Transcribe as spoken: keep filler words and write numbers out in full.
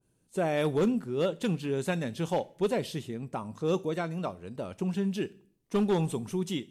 在文革政治三年之后，不再实行党和国家领导人的终身制，中共总书记